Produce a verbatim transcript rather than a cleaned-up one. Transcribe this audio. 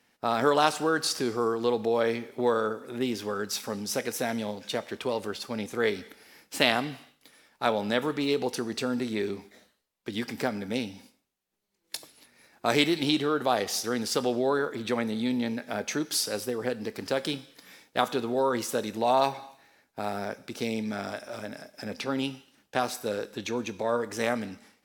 Uh, her last words to her little boy were these words from Second Samuel chapter twelve, verse twenty-three. Sam, I will never be able to return to you, but you can come to me. Uh, he didn't heed her advice. During the Civil War, he joined the Union uh, troops as they were heading to Kentucky. After the war, he studied law, uh, became uh, an, an attorney, passed the, the Georgia bar exam, and